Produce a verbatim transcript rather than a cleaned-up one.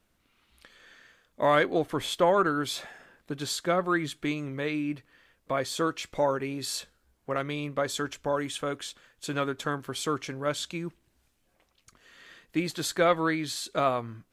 All right, well, for starters, the discoveries being made by search parties. What I mean by search parties, folks, it's another term for search and rescue. These discoveries um,